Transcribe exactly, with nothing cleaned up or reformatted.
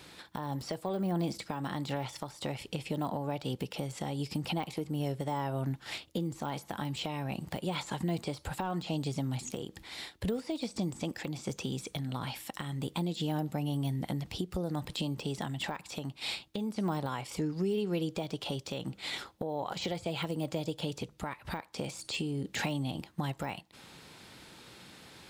Um, so follow me on Instagram at Angela S. Foster if, if you're not already, because uh, you can connect with me over there on insights that I'm sharing. But yes, I've noticed profound changes in my sleep, but also just in synchronicities in life and the energy I'm bringing in and the people and opportunities I'm attracting into my life through really, really dedicating, or should I say having a dedicated pra- practice to training my brain.